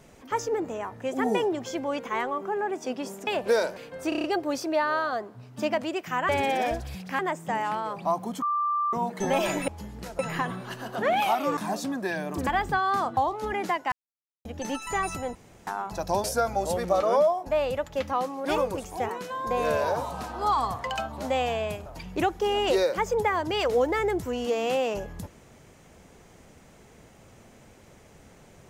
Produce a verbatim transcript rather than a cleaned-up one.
하시면 돼요. 그래서 삼백육십오 일 다양한 컬러를 즐길 수 있는데 네. 지금 보시면 제가 미리 갈아 네. 갈아놨어요. 아 고추 이렇게 네. 갈아. 가루를 가시면 돼요, 여러분. 갈아서 더운 물에다가 이렇게 믹스하시면 돼요. 자, 더 믹스한 모습이 바로 네, 이렇게 더운 물에 믹스. 네. 네. 우와. 네. 이렇게 예. 하신 다음에 원하는 부위에